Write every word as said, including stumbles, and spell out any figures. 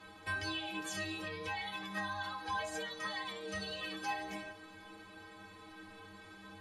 年轻人啊，我想问一问。